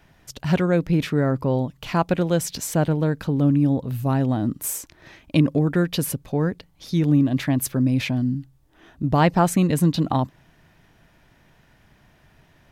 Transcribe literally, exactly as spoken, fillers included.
heteropatriarchal, capitalist settler colonial violence in order to support healing and transformation. Bypassing isn't an option.